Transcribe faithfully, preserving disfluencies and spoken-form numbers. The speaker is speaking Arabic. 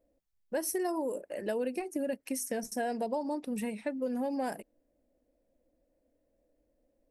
بس لو لو رجعتي وركزتي مثلا، بابا ومامته مش هيحبوا ان هما